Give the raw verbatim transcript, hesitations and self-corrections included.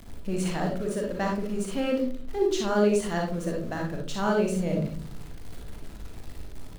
His hat was at the back of his head, and Charlie's hat was at the back of Charlie's head.